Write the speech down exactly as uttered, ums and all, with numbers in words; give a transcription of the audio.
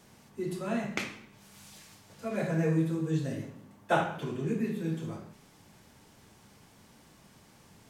I това е. Това бяха неговите убеждения. Да, трудолюбието е това.